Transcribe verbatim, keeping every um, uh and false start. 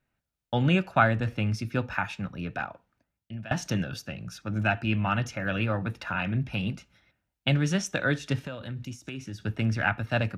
Only acquire the things you feel passionately about. Invest in those things, whether that be monetarily or with time and paint, and resist the urge to fill empty spaces with things you're apathetic